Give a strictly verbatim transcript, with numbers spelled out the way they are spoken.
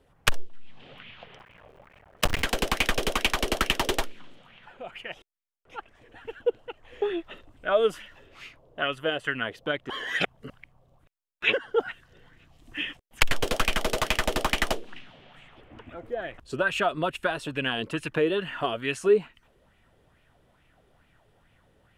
Okay. That was that was faster than I expected. Okay. So that shot much faster than I anticipated, obviously.